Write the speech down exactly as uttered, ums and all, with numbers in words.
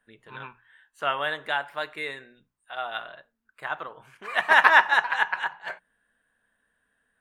need to know. Mm. So I went and got fucking uh, Capital.